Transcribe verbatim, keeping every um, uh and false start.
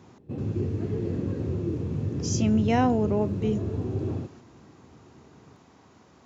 семья у робби